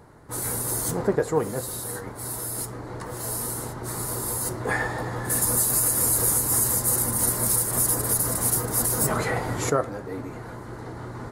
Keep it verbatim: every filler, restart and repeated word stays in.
I don't think that's really necessary. Okay, sharpen that baby.